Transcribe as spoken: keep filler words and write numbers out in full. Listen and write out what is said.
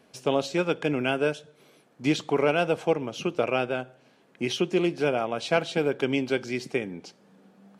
La instal·lació de canonades discorrerà de forma soterrada i s'utilitzarà la xarxa de camins existents.